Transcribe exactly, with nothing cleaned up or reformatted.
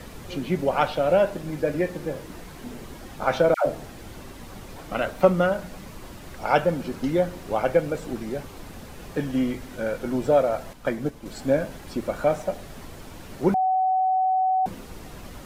باش نجيبوا عشرات الميداليات الذهبية، عشرات. معناها فما عدم جدية وعدم مسؤولية اللي الوزارة قيمته سنة بصفة خاصة،